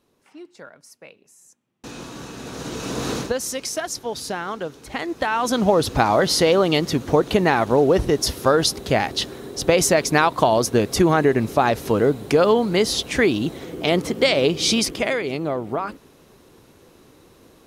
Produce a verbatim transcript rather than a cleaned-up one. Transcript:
Future of space. The successful sound of ten thousand horsepower sailing into Port Canaveral with its first catch. SpaceX now calls the two hundred five footer Go Miss Tree, and today she's carrying a rocket